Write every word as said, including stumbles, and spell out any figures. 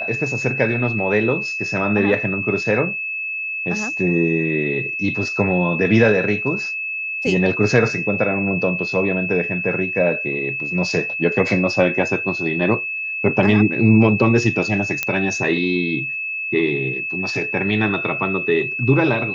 Este es acerca de unos modelos que se van de Ajá, viaje en un crucero, ajá. este, y pues como de vida de ricos. Y en Sí, el crucero se encuentran un montón, pues obviamente de gente rica que, pues no sé, yo creo que no sabe qué hacer con su dinero, pero ajá. también un montón de situaciones extrañas ahí que, pues no sé, terminan atrapándote. Dura largo.